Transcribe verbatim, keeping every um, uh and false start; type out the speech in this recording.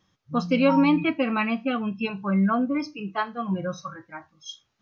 Posteriormente permanece algún tiempo en Londres pintando numerosos retratos.